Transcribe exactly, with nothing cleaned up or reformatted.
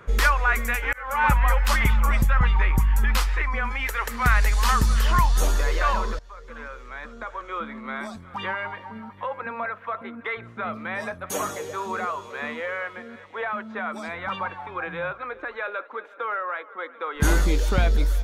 Yo, like that, you ride my free three seventy. You can see me, I'm easy to find, nigga. Murder truth. Yeah, y'all know what the fuck it is, man. Stop with music, man. You hear me? Open the motherfucking gates up, man. Let the fucking dude out, man. You hear me? We out here, man. Y'all about to see what it is. Let me tell y'all a little quick story right quick, though. You hear me? Traffic.